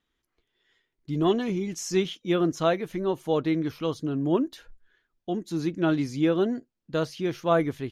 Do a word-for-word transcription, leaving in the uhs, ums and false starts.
Die Nonne hielt sich ihren Zeigefinger vor den geschlossenen Mund, um zu signalisieren, dass hier Schweigepflicht